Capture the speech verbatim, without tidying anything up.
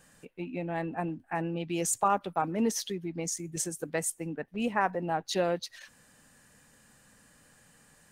you know, and, and, and maybe as part of our ministry, we may see this is the best thing that we have in our church.